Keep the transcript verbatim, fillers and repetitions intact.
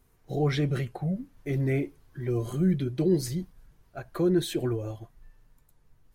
Roger Bricout est né le rue de Donzy à Cosne-sur-Loire.